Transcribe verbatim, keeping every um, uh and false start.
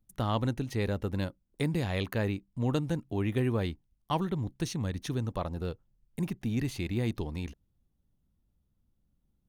സ്ഥാപനത്തിൽ ചേരാത്തതിന് എന്റെ അയൽക്കാരി മുടന്തൻ ഒഴികഴിവായി അവളുടെ മുത്തശ്ശി മരിച്ചുവെന്ന് പറഞ്ഞത് എനിക്ക് തീരെ ശരിയായി തോന്നിയില്ല.